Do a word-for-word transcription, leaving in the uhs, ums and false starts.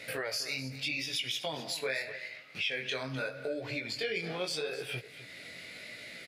for us in Jesus' response, where he showed John that all he was doing was uh,